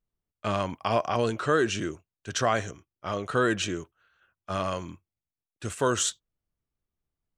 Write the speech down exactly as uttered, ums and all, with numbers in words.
um, I'll, I'll encourage you to try him. I'll encourage you um, to first